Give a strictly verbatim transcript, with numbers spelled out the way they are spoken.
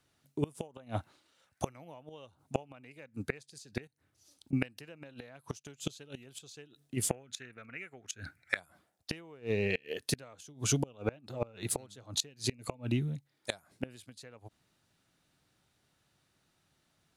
udfordringer på nogle områder, hvor man ikke er den bedste til det. Men det der med at lære at kunne støtte sig selv og hjælpe sig selv i forhold til, hvad man ikke er god til, ja. Det er jo øh, det, der er super, super relevant og i forhold til at håndtere de ting, der kommer i livet. Ikke? Ja. Men hvis man taler på